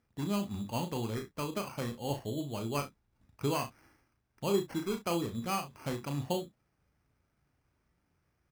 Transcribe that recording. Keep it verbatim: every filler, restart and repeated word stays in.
點樣唔講道理，鬥得係我好委屈。佢話：我哋自己鬥人家係咁兇，